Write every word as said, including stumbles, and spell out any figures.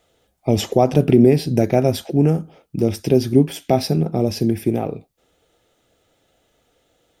Els quatre primers de cadascuna dels tres grups passen a la semifinal.